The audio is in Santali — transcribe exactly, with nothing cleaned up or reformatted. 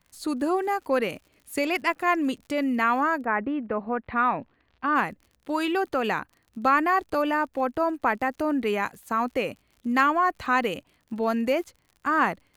ᱥᱩᱫᱷᱟᱹᱣᱱᱟ ᱠᱚᱨᱮ ᱥᱮᱞᱮᱫ ᱟᱠᱟᱱ ᱢᱤᱫᱴᱟᱝ ᱱᱟᱣᱟ ᱜᱟᱹᱰᱤ ᱫᱚᱦᱚ ᱴᱷᱟᱶ ᱟᱨ ᱯᱳᱭᱞᱳ ᱛᱚᱞᱟ, ᱵᱟᱱᱟᱨ ᱛᱚᱞᱟ ᱯᱚᱴᱚᱢ ᱯᱟᱴᱟᱛᱚᱱ ᱨᱮᱭᱟᱜ ᱥᱟᱶᱛᱮ ᱱᱟᱣᱟ ᱛᱷᱟᱨ ᱮ ᱵᱚᱱᱫᱮᱡ ᱟᱨ